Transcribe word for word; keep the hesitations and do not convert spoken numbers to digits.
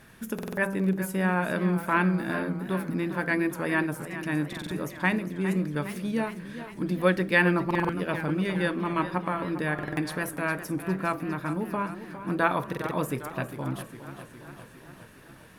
Der Podcast, den wir bisher ähm, fahren äh, durften in den vergangenen zwei Jahren, das ist die kleine Tochter aus Peine gewesen, die war vier und die wollte gerne noch mal mit ihrer Familie, Mama, Papa und der kleinen Schwester zum Flughafen nach Hannover und da auf der Aussichtsplattform spielen.